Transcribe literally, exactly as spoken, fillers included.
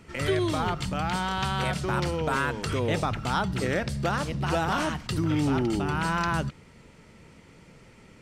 É babado. É babado. É babado? É babado. É babado. É babado.